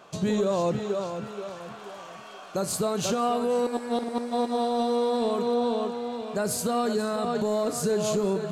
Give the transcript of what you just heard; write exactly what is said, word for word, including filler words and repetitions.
بیار دستاش آورد دستای عباسشو